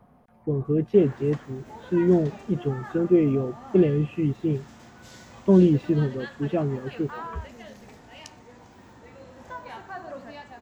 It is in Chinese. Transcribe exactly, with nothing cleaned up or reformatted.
混合键截图是用一种针对有不连续性动力系统的图像描述法。